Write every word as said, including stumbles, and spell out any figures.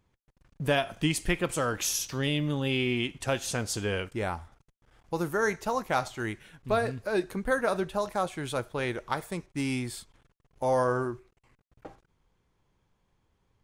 that these pickups are extremely touch sensitive. Yeah. Well, they're very Telecaster-y, but mm-hmm. uh, compared to other Telecasters I've played, I think these are